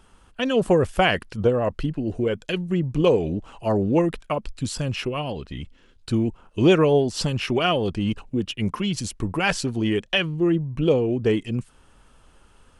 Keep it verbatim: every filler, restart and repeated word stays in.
I know for a fact there are people who at every blow are worked up to sensuality, to literal sensuality which increases progressively at every blow they inflict.